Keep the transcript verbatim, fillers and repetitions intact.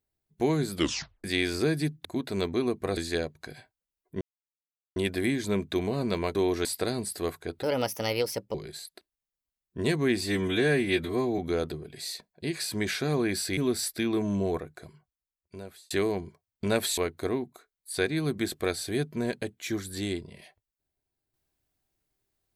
Поезду, где и сзади кутано было прозябко. Недвижным туманом окутало уже странство, в котором остановился поезд. Небо и земля едва угадывались. Их смешало и соединило с тылым мороком. На всем, на всем вокруг царило беспросветное отчуждение.